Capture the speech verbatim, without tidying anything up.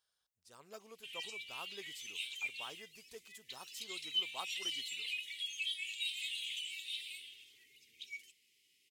জানলাগুলোতে তখনও দাগ লেগেছিল আর বাইরের দিকটায় কিছু দাগ ছিল যেগুলো বাদ পড়ে গেছিল।